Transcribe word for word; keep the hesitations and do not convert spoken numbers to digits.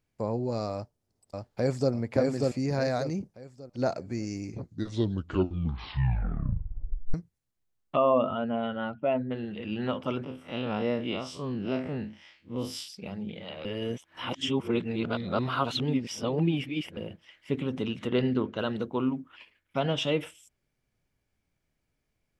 فهو هيفضل مكمل فيها يعني. لا بي بيفضل مكمل. اه انا انا فاهم ال- النقطة اللي انت بتتكلم عليها دي اصلا، لكن بص يعني آه، هتشوف لما حرسوني بيساومي في في فكرة الترند والكلام ده كله. فانا شايف